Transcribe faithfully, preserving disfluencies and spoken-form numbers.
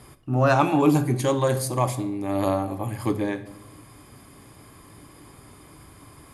ما هو يا عم بقول لك ان شاء الله يخسروا عشان آه، ما ياخدهاش.